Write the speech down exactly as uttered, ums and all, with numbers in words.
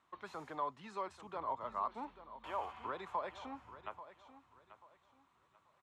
Und genau die sollst du dann auch erraten. Jo. Ready for action?